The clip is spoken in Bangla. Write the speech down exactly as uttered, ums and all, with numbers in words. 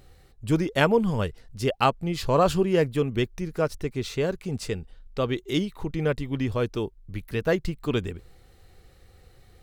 যদি এমন হয় যে, আপনি সরাসরি একজন ব্যক্তির কাছ থেকে শেয়ার কিনছেন, তবে এই খুঁটিনাটিগুলি হয়ত বিক্রেতাই ঠিক করে দেবে।